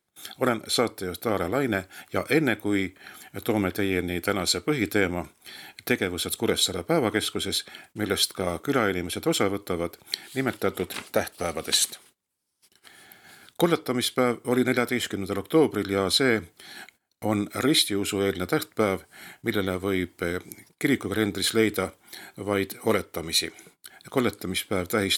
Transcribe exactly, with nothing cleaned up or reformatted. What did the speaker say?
Olen saatejuht Aare Laine ja enne kui toome teieni tänase põhiteema tegevused Kuressaare päevakeskuses, millest ka külainimesed osa võtavad, nimetatud tähtpäevadest. Kolletamispäev oli neljateistkümnendal oktoobril ja see on ristiusueelne tähtpäev, millele võib kirikukalendris leida vaid oletamisi. Kolletamispäev tähistab